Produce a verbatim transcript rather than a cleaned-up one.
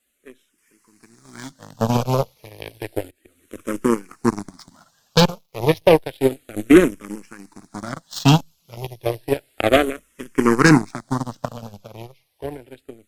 es el contenido del gobierno eh, de coalición y, por tanto, del acuerdo con Sumar. Pero en esta ocasión también vamos a incorporar, si la militancia avala el que logremos acuerdos parlamentarios con el resto de